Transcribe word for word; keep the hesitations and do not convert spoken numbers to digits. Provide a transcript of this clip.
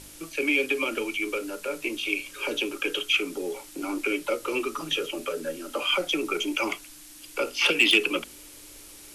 Semi and demand of Jimbanata, Tinchi, Hajing get a chimbo, non to it, Ganga conscious on Banana, the Hajing Gajintan. That's a legitimate.